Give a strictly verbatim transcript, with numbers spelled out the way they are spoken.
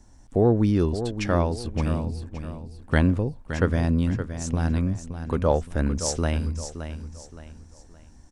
Four Wheels to Charles Wayne, Grenville, Trevanion, Slanning, Godolphin, Slane.